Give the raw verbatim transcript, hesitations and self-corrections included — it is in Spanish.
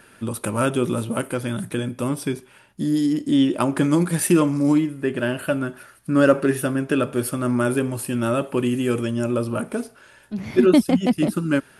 los caballos, las vacas en aquel entonces. Y, y aunque nunca he sido muy de granja, no, no era precisamente la persona más emocionada por ir y ordeñar las vacas. Pero sí, sí, son